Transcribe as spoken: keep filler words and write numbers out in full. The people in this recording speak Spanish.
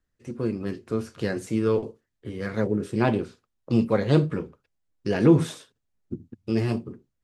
tipo de inventos que han sido eh, revolucionarios, como por ejemplo la luz, un ejemplo.